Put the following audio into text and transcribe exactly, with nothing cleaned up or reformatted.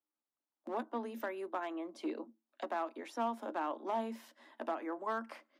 What belief are you buying into about yourself, about life, about your work?